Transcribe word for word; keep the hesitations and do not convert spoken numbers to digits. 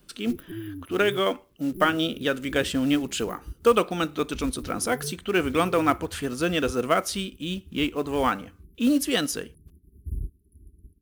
którego pani Jadwiga się nie uczyła. To dokument dotyczący transakcji, który wyglądał na potwierdzenie rezerwacji i jej odwołanie. I nic więcej.